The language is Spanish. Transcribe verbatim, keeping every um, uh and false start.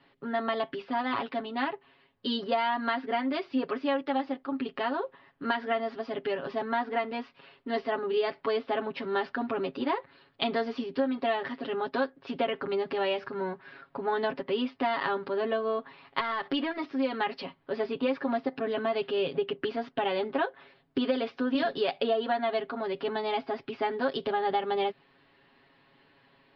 una mala pisada al caminar y ya más grandes, si de por sí ahorita va a ser complicado, más grandes va a ser peor. O sea, más grandes nuestra movilidad puede estar mucho más comprometida. Entonces, si tú también trabajas remoto, sí te recomiendo que vayas como, como a un ortopedista, a un podólogo, a, pide un estudio de marcha. O sea, si tienes como este problema de que, de que pisas para adentro, pide el estudio y, y ahí van a ver como de qué manera estás pisando y te van a dar maneras